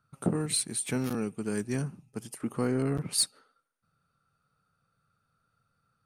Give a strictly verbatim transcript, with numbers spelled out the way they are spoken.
A course is generally a good idea, but it requires